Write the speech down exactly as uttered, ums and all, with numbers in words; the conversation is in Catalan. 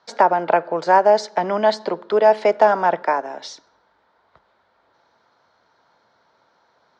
estaven recolzades en una estructura feta amb arcades.